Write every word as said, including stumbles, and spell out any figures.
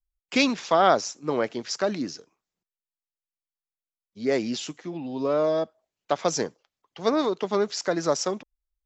Quem faz não é quem fiscaliza. E é isso que o Lula está fazendo. Estou falando, tô falando de fiscalização,